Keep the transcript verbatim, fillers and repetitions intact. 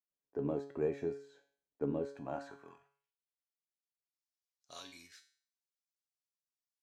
the most gracious, the most merciful. Alif.